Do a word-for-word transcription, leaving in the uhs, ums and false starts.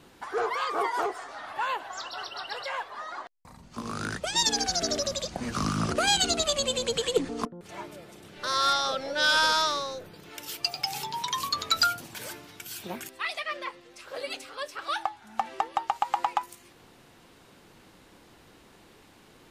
Oh no! 아이 나간다. 자글리기 자글 자글.